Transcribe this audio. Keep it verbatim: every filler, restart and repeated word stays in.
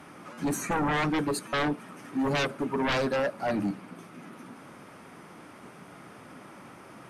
If you want a discount, you have to provide an I D.